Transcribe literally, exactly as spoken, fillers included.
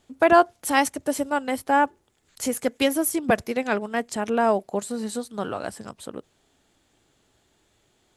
Pero, ¿sabes qué? Te siendo honesta, si es que piensas invertir en alguna charla o cursos, esos no lo hagas en absoluto.